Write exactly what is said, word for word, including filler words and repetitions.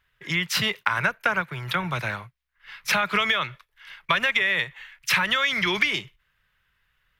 잃지 않았다라고 인정받아요. 자, 그러면 만약에 자녀인 욥이